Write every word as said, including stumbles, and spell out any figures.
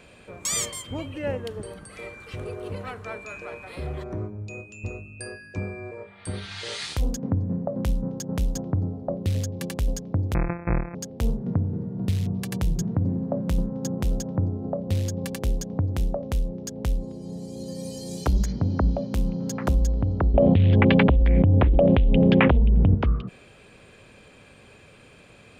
फूक दिया है लोगों